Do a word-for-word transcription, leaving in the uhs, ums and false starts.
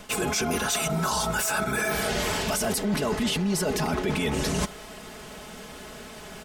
Ich wünsche mir das enorme Vermögen, was als unglaublich mieser Tag beginnt.